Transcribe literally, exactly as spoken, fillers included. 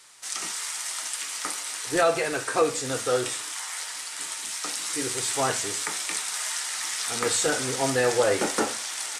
We are getting a coating of those beautiful spices, and they're certainly on their way.